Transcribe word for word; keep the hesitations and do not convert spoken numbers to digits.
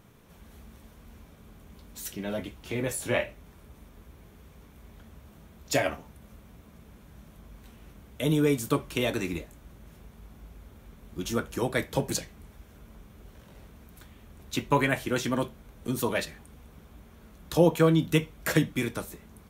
好きなだけ軽蔑すれ。じゃがのエニウェイズと契約できるや。うちは業界トップじゃ。ちっぽけな広島の運送会社東京にでっかいビル建つで